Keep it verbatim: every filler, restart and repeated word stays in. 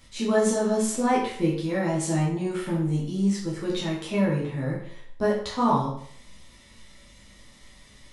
She was of a slight figure, as I knew from the ease with which I carried her, but tall,